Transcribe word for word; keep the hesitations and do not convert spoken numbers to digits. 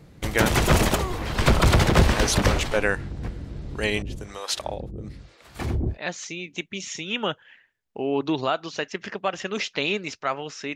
gun has much better range than most all of them. É assim, tipo em cima, ou do lado do set sempre fica aparecendo os tênis pra você